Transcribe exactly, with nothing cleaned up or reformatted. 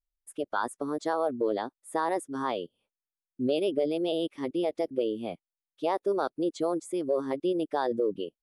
उसके पास पहुंचा और बोला, सारस भाई, मेरे गले में एक हड्डी अटक गई है, क्या तुम अपनी चोंच से वो हड्डी निकाल दोगे?